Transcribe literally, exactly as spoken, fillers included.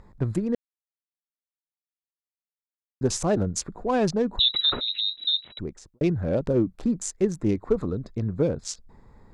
The Venus. The silence requires no to explain her, though Keats is the equivalent in verse.